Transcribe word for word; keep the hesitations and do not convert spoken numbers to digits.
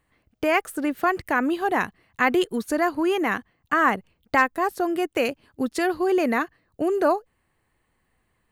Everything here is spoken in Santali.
ᱴᱮᱠᱥ ᱨᱤᱯᱷᱟᱱᱰ ᱠᱟᱹᱢᱤᱦᱚᱨᱟ ᱟᱹᱰᱤ ᱩᱥᱟᱹᱨᱟ ᱦᱩᱭ ᱮᱱᱟ ᱟᱨ ᱴᱟᱠᱟ ᱥᱚᱸᱜᱮᱛᱮ ᱩᱪᱟᱹᱲ ᱦᱩᱭ ᱞᱮᱱᱟ ᱩᱱᱫᱚ